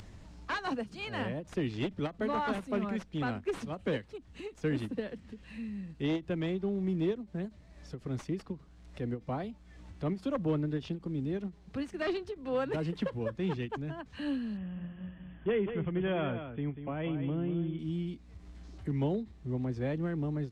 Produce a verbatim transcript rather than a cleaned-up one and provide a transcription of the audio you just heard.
Ah, Nordestina? É, Sergipe, lá perto Nossa da Padre Crispina, lá perto, Sergipe. Certo. E também de um mineiro, né, seu Francisco, que é meu pai. Então é uma mistura boa, né, nordestino com mineiro. Por isso que dá gente boa, né? Dá gente boa, tem jeito, né? E é isso, minha família tem um pai, mãe e irmão, irmão mais velho e uma irmã mais